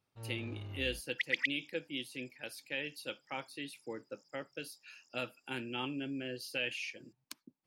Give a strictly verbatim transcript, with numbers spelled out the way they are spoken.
Is a technique of using cascades of proxies for the purpose of anonymization.